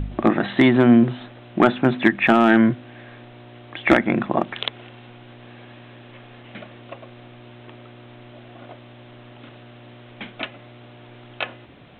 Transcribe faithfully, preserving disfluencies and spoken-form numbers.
of a Seasons Westminster Chime striking clock.